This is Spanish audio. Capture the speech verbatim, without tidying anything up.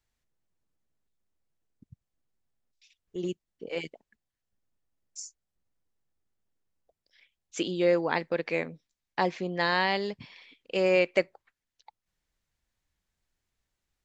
Literal. Sí, yo igual, porque al final eh, te